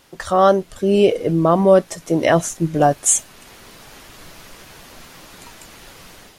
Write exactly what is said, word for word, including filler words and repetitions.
Grand Prix im Marmot den ersten Platz.